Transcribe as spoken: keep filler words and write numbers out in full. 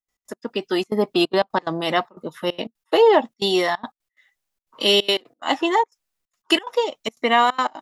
esto que tú dices de película palomera, porque fue, fue divertida. Eh, al final, creo que esperaba